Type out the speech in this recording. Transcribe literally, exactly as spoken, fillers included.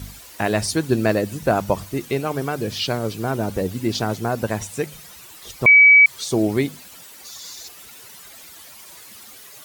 à la suite d'une maladie, tu as apporté énormément de changements dans ta vie, des changements drastiques qui t'ont sauvé